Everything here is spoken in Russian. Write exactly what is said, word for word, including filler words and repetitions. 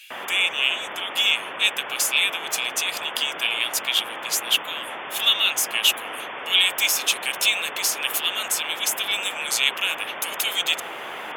Дени и другие – это последователи техники итальянской живописной школы, фламандская школа. Более тысячи картин, написанных фламандцами, выставлены в музее Прадо. Тут увидеть...